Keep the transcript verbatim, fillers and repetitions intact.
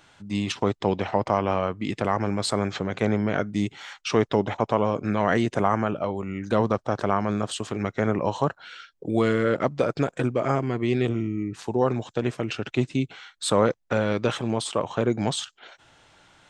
ادي شوية توضيحات على بيئة العمل مثلا في مكان ما، ادي شوية توضيحات على نوعية العمل او الجودة بتاعة العمل نفسه في المكان الآخر، وابدأ اتنقل بقى ما بين الفروع المختلفة لشركتي، سواء آه، داخل مصر او خارج مصر.